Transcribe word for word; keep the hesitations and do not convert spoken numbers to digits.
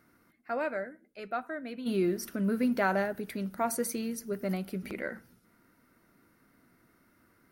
However, a buffer may be used when moving data between processes within a computer.